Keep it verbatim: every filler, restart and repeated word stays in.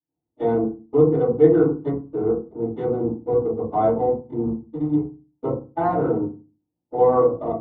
and look at a bigger picture in a given book of the Bible to see the pattern or uh,